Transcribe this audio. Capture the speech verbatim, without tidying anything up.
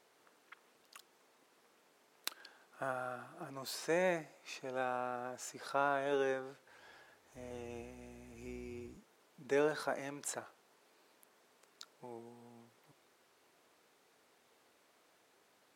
הנושא של השיחה הערב היא דרך האמצע. הוא